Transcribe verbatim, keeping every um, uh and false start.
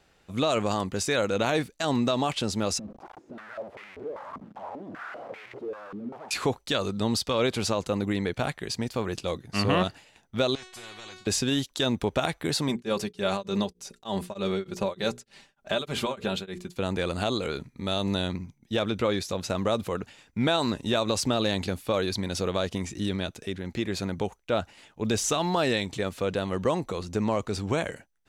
Jävlar vad han presterade. Det här är enda matchen som jag chockad. De spör ju trots allt ändå Green Bay Packers, mitt favoritlag. Mm-hmm. Så väldigt, väldigt besviken på Packers som inte jag tycker jag hade något anfall överhuvudtaget. Eller försvar kanske riktigt för den delen heller. Men eh, jävligt bra just av Sam Bradford. Men jävla smäll egentligen för just Minnesota Vikings i och med att Adrian Peterson är borta. Och detsamma egentligen för Denver Broncos, DeMarcus Ware.